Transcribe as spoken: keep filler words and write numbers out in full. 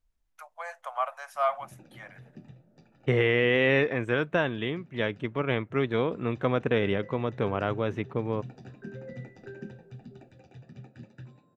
Tú puedes tomar de esa agua si quieres. ¿Qué? ¿En serio tan limpia? Aquí, por ejemplo, yo nunca me atrevería como a tomar agua así como